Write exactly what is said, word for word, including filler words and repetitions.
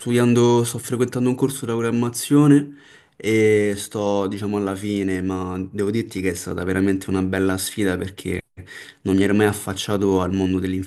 studiando, sto frequentando un corso di programmazione e sto, diciamo, alla fine, ma devo dirti che è stata veramente una bella sfida perché non mi ero mai affacciato al mondo dell'informatica